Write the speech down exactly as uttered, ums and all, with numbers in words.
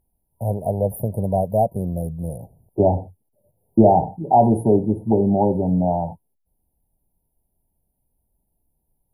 I, I love thinking about that being made new. Yeah. Yeah. Obviously, just way more than uh,